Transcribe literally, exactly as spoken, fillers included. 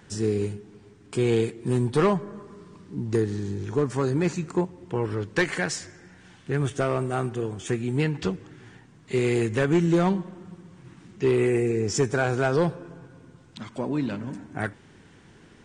Desde que entró del Golfo de México por Texas, le hemos estado dando seguimiento. Eh, David León eh, se trasladó a Coahuila, ¿no? A